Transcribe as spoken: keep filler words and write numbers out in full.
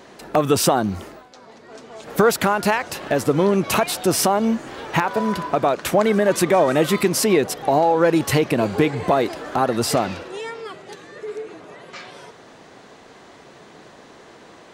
of the sun. First contact as the moon touched the sun happened about twenty minutes ago, and as you can see, it's already taken a big bite out of the sun.